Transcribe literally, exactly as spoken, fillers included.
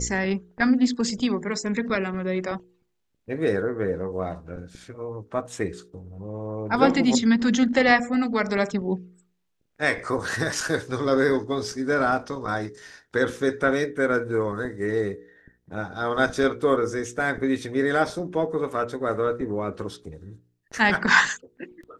sei. Cambi dispositivo, però sempre quella modalità. È vero, è vero, guarda, sono pazzesco. Oh, A volte Gioco dici, metto giù il telefono, guardo la T V. Ecco, non l'avevo considerato, ma hai perfettamente ragione che a a una certa ora sei stanco e dici mi rilasso un po', cosa faccio? Guardo la T V, altro schermo. Ecco.